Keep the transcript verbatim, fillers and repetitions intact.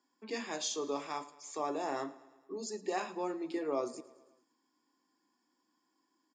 که هشتاد و هفت ساله‌ام روزی ده بار میگه راضیم